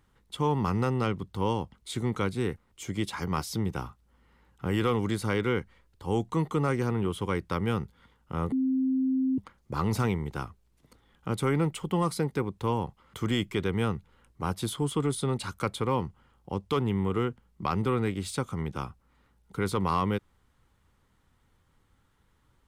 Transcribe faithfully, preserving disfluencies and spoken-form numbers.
처음 만난 날부터 지금까지 죽이 잘 맞습니다. 아, 이런 우리 사이를 더욱 끈끈하게 하는 요소가 있다면 아, 망상입니다. 아, 저희는 초등학생 때부터 둘이 있게 되면 마치 소설을 쓰는 작가처럼 어떤 인물을 만들어내기 시작합니다. 그래서 마음에